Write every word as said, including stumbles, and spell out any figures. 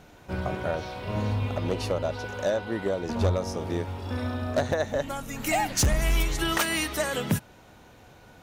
on earth, and make sure that every girl is jealous of you. Nothing can change the way you tell them.